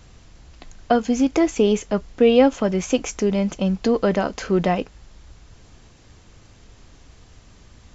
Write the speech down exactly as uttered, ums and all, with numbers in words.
a visitor says a prayer for the six students and two adults who died